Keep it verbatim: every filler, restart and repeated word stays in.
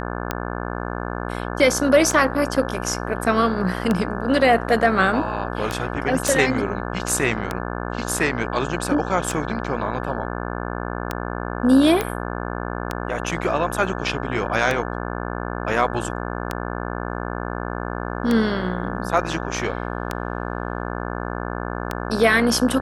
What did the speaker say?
Ya şimdi Barış Alper çok yakışıklı, tamam mı? Hani bunu reddedemem. Aa, Barış Alper'i ben hiç Mesela sevmiyorum. Hiç sevmiyorum. Hiç sevmiyorum. Az önce mesela o kadar sövdüm ki onu anlatamam. niye? Ya çünkü adam sadece koşabiliyor. Ayağı yok. Ayağı bozuk. Hmm. Sadece koşuyor. Yani şimdi çok